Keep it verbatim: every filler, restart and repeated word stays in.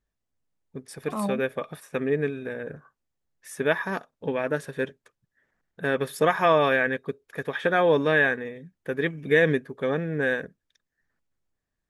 كنت سافرت اه. السعودية، فوقفت تمرين ال- السباحة وبعدها سافرت. آه، بس بصراحة يعني كنت كانت وحشانة أوي والله، يعني تدريب جامد، وكمان